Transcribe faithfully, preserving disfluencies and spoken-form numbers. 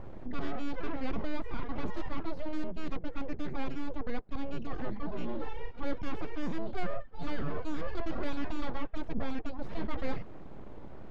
करेंगे। तो हमारे पास वेस्टर्न वर्कर्स यूनियन के रिप्रेजेंटेटिव आ रहे हैं जो बात करेंगे कि आपको की जो कह सकते हैं इनको इनकम इक्वालिटी या वर्क प्लेस इक्वालिटी उसके ऊपर